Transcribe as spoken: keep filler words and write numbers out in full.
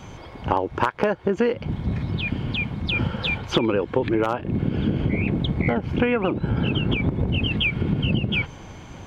Alpaca, is it? Somebody will put me right. There's three of them.